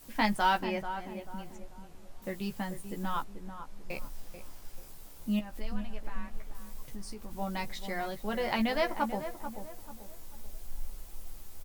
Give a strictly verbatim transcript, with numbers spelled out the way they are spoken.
Defense obvious. obvious. Their defense did not. Did not. You know, if they want to get back to the Super Bowl next year, like what? Is, I know they have a couple.